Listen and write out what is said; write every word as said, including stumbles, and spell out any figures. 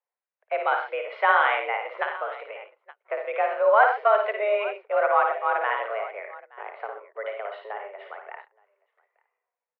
It must be the sign that it's not supposed to be. Because because if it was supposed to be, it would have automatically appeared. Right? Some ridiculous nuttiness like that.